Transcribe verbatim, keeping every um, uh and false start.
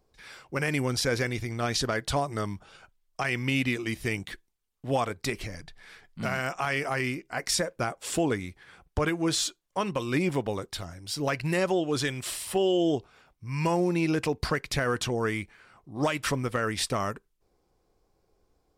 When anyone says anything nice about Tottenham, I immediately think, what a dickhead. Mm. Uh, I, I accept that fully, but it was unbelievable at times. Like, Neville was in full moany little prick territory right from the very start.